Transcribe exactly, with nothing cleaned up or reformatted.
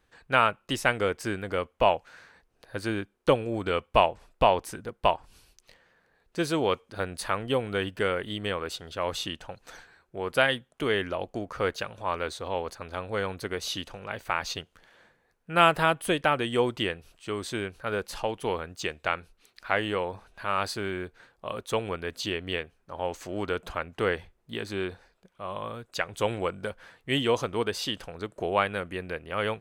那第三个字那个豹，它是动物的豹，豹子的豹。这是我很常用的一个 email 的行销系统。我在对老顾客讲话的时候，我常常会用这个系统来发信。那它最大的优点就是它的操作很简单，还有它是呃中文的界面，然后服务的团队也是呃讲中文的。因为有很多的系统是国外那边的，你要用